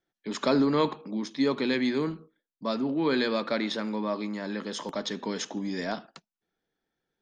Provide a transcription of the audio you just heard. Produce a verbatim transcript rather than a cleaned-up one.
Euskaldunok, guztiok elebidun, badugu elebakar izango bagina legez jokatzeko eskubidea?